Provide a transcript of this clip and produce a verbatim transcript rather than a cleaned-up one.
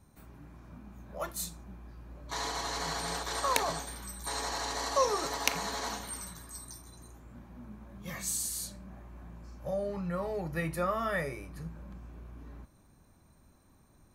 What? Oh. Oh. Yes. Oh no, they died.